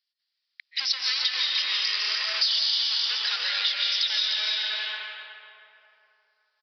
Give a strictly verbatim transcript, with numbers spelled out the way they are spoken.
His arrangement appears in one question of the combination is type